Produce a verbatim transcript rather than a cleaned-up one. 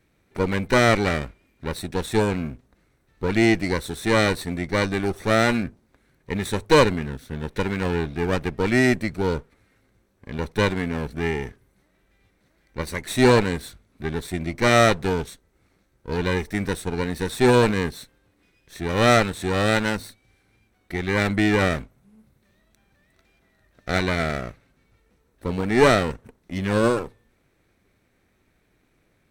comentar la, la situación política, social, sindical de Luján en esos términos, en los términos del debate político, en los términos de las acciones de los sindicatos o de las distintas organizaciones, ciudadanos, ciudadanas, que le dan vida a la comunidad y no